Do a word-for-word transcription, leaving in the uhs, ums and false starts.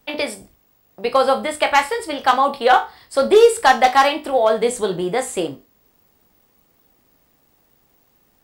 is because of this capacitance will come out here. So, these the current through all this will be the same.